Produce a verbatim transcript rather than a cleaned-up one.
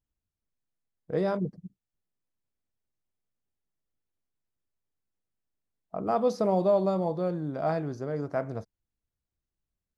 ايه يا عم. لا بص، انا موضوع والله موضوع الاهلي والزمالك ده تعبني نفسيا.